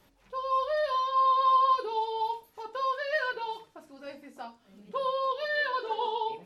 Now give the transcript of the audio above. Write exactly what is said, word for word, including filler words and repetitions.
Toréador, pas toréador, parce que vous avez fait ça. Toréador,